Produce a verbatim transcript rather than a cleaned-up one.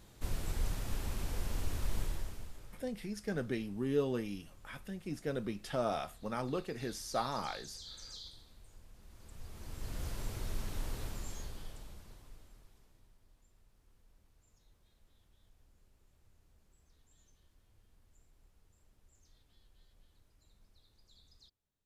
I think he's going to be really, I think he's going to be tough. When I look at his size,